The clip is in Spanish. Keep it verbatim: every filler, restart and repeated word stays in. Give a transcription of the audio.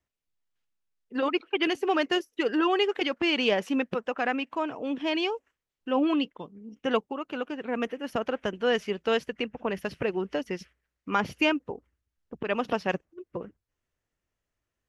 Lo único que yo en este momento es, yo, lo único que yo pediría, si me po- tocara a mí con un genio, lo único, te lo juro que es lo que realmente te he estado tratando de decir todo este tiempo con estas preguntas, es más tiempo, que pudiéramos pasar tiempo.